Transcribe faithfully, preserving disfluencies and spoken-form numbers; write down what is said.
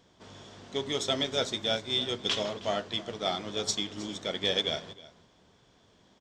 ਕਿਉਂਕਿ ਉਹ ਸਮਝਦਾ ਸੀਗਾ ਕਿ ਜੋ ਬਤੌਰ ਪਾਰਟੀ ਪ੍ਰਧਾਨ ਉਹ ਜਦ ਸੀਟ ਲੂਜ਼ ਕਰ ਗਿਆ ਹੈਗਾ